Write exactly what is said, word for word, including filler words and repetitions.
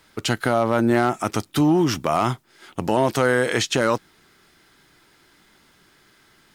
očakávania a tá túžba, lebo ono to je ešte aj o